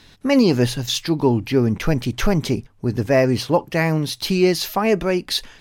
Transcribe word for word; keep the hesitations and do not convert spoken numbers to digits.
Many of us have struggled during twenty twenty with the various lockdowns, tiers, fire breaks,